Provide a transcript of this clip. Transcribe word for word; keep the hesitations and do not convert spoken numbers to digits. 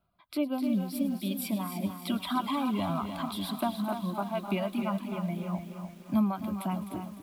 这个女性比起来就差太远了，她只是在乎她的头发，她别的地方她也没有那么的在乎。